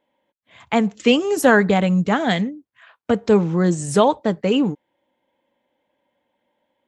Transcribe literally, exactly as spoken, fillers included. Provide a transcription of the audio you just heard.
And things are getting done, but the result that they